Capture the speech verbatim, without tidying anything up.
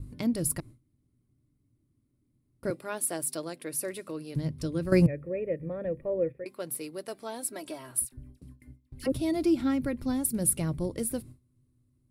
endoscope microprocessed electrosurgical unit delivering a graded monopolar frequency with a plasma gas. The Kennedy Hybrid Plasma Scalpel is the